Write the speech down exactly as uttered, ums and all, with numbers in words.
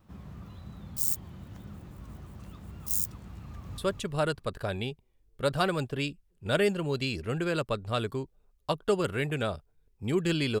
స్వచ్ఛ భారత్ పథకాన్ని ప్రధానమంత్రి నరేంద్ర మోదీ రెండువేల పద్నాలుగు అక్టోబర్ రెండున న్యూఢిల్లీలో